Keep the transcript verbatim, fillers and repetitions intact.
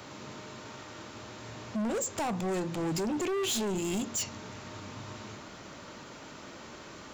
Мы с тобой будем дружить.